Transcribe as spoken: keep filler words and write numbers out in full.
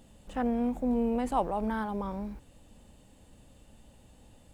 ฉันคงไม่สอบรอบหน้าแล้วมั้ง